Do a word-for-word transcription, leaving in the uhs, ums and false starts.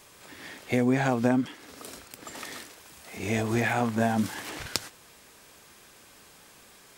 Here we have them. Here we have them.